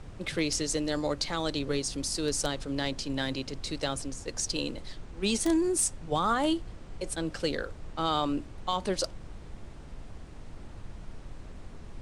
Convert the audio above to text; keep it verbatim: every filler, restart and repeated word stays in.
increases in their mortality rates from suicide from nineteen ninety to two thousand sixteen. Reasons why? It's unclear. Um, authors